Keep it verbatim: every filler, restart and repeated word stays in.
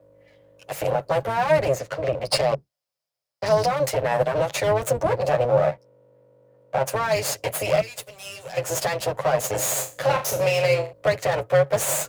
I feel like my priorities have completely changed. I hold on to now that I'm not sure what's important anymore. That's right, it's the age of a new existential crisis. Collapse of meaning, breakdown of purpose.